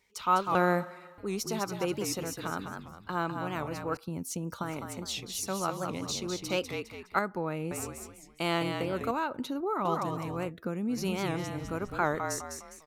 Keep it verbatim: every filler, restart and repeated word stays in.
toddler. We used to have a babysitter come um, when I was working and seeing clients, and she was so lovely. And she would take our boys, and they would go out into the world, and they would go to museums, and they would go to parks.